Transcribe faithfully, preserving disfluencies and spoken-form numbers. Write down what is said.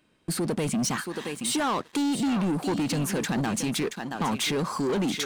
苏的背景下，需要低利率货币政策传导机制保持合理